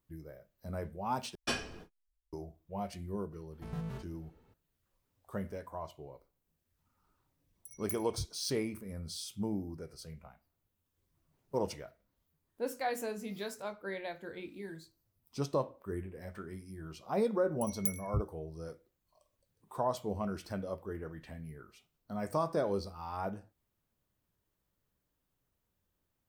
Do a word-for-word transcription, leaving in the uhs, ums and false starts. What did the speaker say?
do that. And I've watched it, watching your ability to crank that crossbow up. Like, it looks safe and smooth at the same time. What else you got? This guy says he just upgraded after eight years. Just upgraded after eight years. I had read once in an article that crossbow hunters tend to upgrade every ten years. And I thought that was odd.